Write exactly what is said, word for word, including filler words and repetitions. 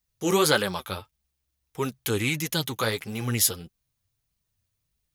पुरो जालें म्हाका, पूण तरीय दितां तुका एक निमणी संद.